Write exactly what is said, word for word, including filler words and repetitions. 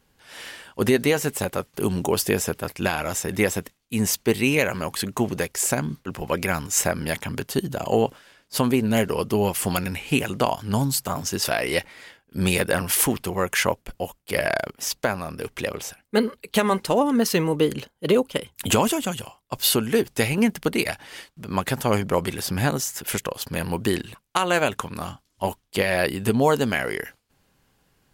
Och det är dels ett sätt att umgås, det är ett sätt att lära sig, det är ett sätt att inspirera med också goda exempel på vad grannsämja kan betyda. Och som vinnare då, då får man en hel dag någonstans i Sverige med en fotoworkshop och eh, spännande upplevelser. Men kan man ta med sin mobil? Är det okej? Okay? Ja, ja, ja, ja, absolut. Det hänger inte på det. Man kan ta hur bra bilder som helst förstås med en mobil. Alla är välkomna och eh, the more the merrier.